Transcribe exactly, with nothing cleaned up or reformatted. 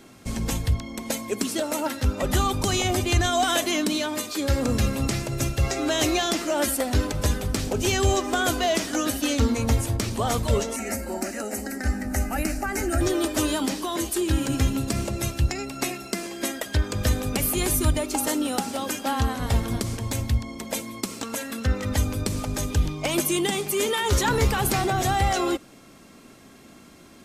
Ebisa odoko ye dina wade mi acho menya cross odi u fa bedroom finit wa go ti kodo oye pani no ni ku ya mu konti mesi esi oda chisani odoba nineteen ninety-nine Jamaica Sanodo